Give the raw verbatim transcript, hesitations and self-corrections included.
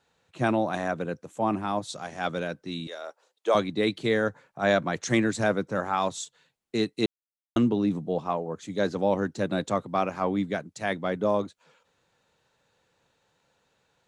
kennel. I have it at the fun house. I have it at the uh, doggy daycare. I have my trainers have it at their house. It it's unbelievable how it works. You guys have all heard Ted and I talk about it, how we've gotten tagged by dogs.